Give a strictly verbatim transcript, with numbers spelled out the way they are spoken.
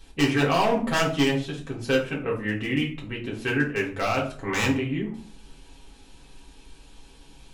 Is your own conscientious conception of your duty to be considered as God's command to you?